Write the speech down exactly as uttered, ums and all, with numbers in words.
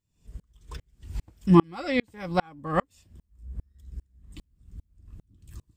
My mother used to have loud burps.